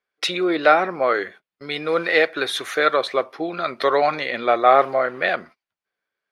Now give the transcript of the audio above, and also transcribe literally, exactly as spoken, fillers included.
Tiuj larmoj, mi nun eble suferos la punon droni en la larmoj mem.